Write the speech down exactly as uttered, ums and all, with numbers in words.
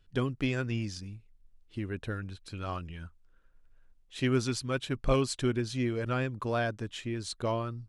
"Don't be uneasy," he returned to Nanya. "She was as much opposed to it as you, and I am glad that she is gone